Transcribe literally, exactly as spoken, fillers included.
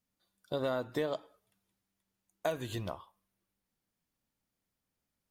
Ad ɛeddiɣ ad gneɣ.